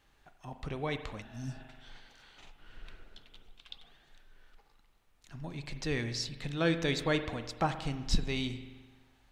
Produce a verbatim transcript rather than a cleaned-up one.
I'll put a waypoint there. And what you can do is you can load those waypoints back into the